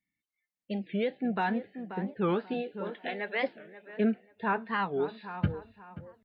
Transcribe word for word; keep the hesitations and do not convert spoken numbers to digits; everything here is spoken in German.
Im vierten Band sind Percy und Annabeth im Tartarus.